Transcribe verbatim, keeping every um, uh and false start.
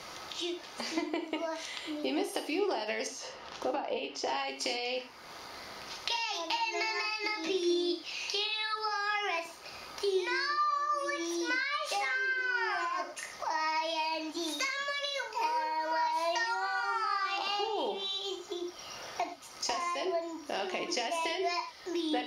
You missed a few letters. What about H, I, J? K, N, N, N, P, Q, R, S, T. No, it's my sock. Y, N, G. Somebody want my sock. Justin? Okay, Justin.